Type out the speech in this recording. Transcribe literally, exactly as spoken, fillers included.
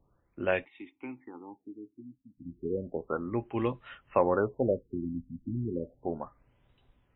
La existencia de ácidos químicos diferentes del lúpulo favorece la estabilización de la espuma.